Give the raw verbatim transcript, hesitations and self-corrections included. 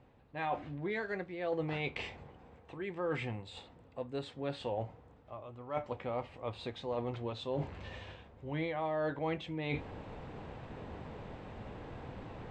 Now, we are going to be able to make three versions of this whistle, uh, of the replica of six eleven's whistle. We are going to make